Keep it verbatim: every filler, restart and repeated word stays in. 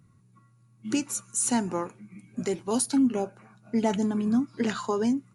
Pete Sanborn del "Boston Globe" la denominó "la joven